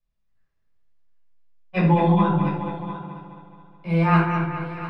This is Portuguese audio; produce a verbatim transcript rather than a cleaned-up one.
É bom, é bom. É,